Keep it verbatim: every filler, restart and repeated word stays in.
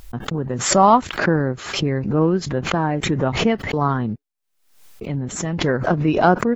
With a soft curve here goes the thigh to the hip line. In the center of the upper